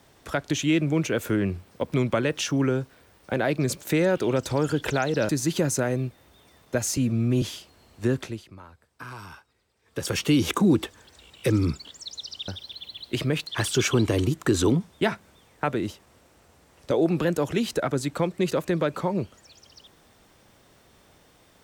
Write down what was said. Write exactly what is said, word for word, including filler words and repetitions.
praktisch jeden Wunsch erfüllen. Ob nun Ballettschule, ein eigenes Pferd oder teure Kleider. Sicher sein, dass sie mich wirklich mag. Ah, das verstehe ich gut. Ähm, ich möchte... Hast du schon dein Lied gesungen? Ja, habe ich. Da oben brennt auch Licht, aber sie kommt nicht auf den Balkon.